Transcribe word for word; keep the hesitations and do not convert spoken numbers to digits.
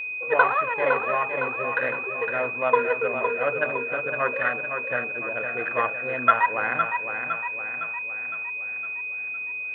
lost the stage, lost the whole thing, but I was loving it so much. I was having such a hard time, hard time to figure out how to take off and not laugh.